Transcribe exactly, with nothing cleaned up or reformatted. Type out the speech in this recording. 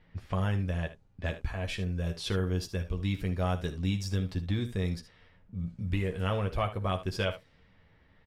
find that that passion, that service, that belief in God that leads them to do things, be it, and I want to talk about this after,